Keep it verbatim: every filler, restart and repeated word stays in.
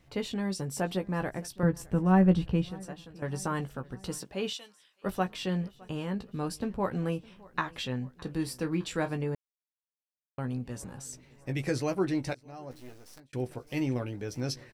practitioners and subject matter experts, the live education sessions are designed for participation, reflection, and, most importantly, action to boost the reach revenue in the learning business. And because leveraging technology is essential for any learning business,